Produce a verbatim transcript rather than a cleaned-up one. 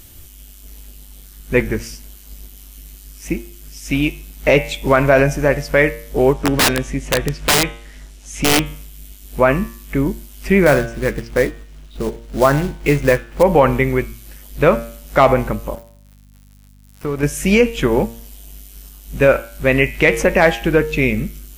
like this. See, C H one valence is satisfied, O two valence is satisfied, C one, two, three valence is satisfied. So one is left for bonding with the carbon compound. So the C H O, the when it gets attached to the chain,